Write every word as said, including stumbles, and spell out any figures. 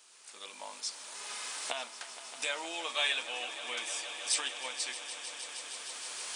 for the Le Mans. Um, they're all available with three point two